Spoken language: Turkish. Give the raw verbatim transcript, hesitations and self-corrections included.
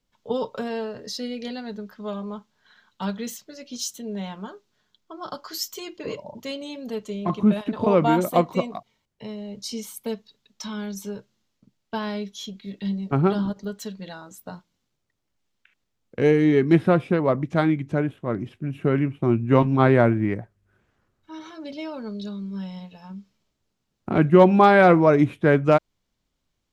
O e, şeye gelemedim kıvama. Agresif müzik hiç dinleyemem. Ama akustiği bir deneyim dediğin gibi. Hani Akustik o olabilir. Aku bahsettiğin e, chill step tarzı belki gü- hani Aha. rahatlatır biraz da. Ee, mesela şey var. Bir tane gitarist var. İsmini söyleyeyim sana. John Mayer diye. Aha, biliyorum John Mayer'ı. Ha, John Mayer var işte.